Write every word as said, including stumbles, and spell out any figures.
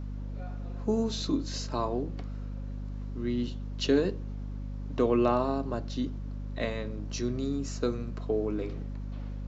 Hu Tsu Tau Richard Dollah Majid and Junie Sng Poh Leng